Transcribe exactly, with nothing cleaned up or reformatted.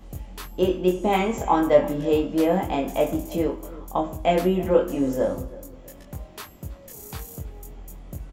It depends on the behavior and attitude of every road user.